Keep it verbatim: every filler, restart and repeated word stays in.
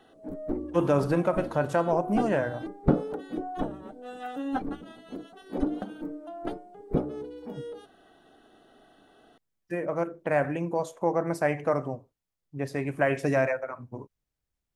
तो दस दिन का फिर खर्चा बहुत नहीं हो जाएगा? तो अगर ट्रैवलिंग कॉस्ट को अगर मैं साइड कर दूं, जैसे कि फ्लाइट से जा रहे हैं अगर हमको,